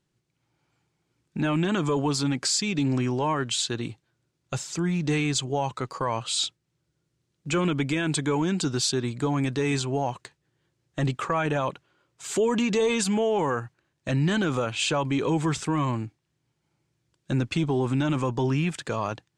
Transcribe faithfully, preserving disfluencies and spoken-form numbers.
Now Nineveh was an exceedingly large city, a three days' walk across. Jonah began to go into the city, going a day's walk, and he cried out, Forty days more, and Nineveh shall be overthrown. And the people of Nineveh believed God,